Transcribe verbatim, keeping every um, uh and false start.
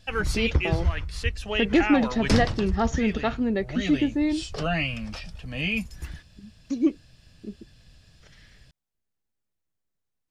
Petra. Vergiss mal die Tabletten. Hast du den Drachen in der Küche gesehen? Strange to me.